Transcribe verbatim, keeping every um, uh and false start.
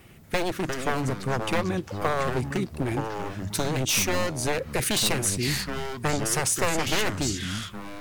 benefit from the procurement of equipment to ensure the efficiency and sustainability